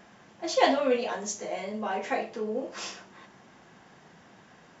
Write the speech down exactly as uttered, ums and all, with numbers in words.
actually I don't really understand but I tried to